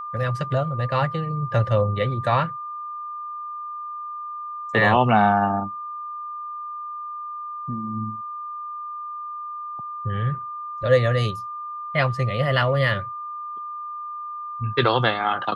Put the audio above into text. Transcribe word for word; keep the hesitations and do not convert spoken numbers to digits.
Mấy ông sắp lớn rồi mới có chứ thường thường dễ gì có. Tôi bảo Sao? ông là ừm, Ừ. Đổ đi đổ đi. Thấy ông suy nghĩ hơi lâu quá nha. cái đố về ờ,